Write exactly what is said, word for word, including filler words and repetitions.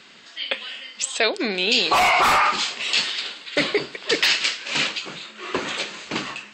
So mean.